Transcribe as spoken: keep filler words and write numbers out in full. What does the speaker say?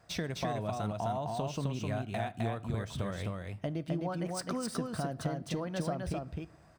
sure to follow, sure to follow us on, us on all, all social, social media, media at, at Your Queer Story. Story. And if you, and want, if you exclusive want exclusive content, content join us join on, us on Patreon.